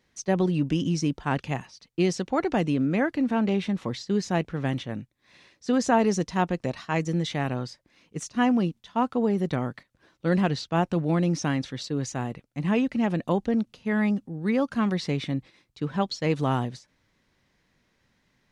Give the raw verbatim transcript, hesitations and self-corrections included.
W B E Z podcast is supported by the American Foundation for Suicide Prevention. Suicide is a topic that hides in the shadows. It's time we talk away the dark, learn how to spot the warning signs for suicide, and how you can have an open, caring, real conversation to help save lives.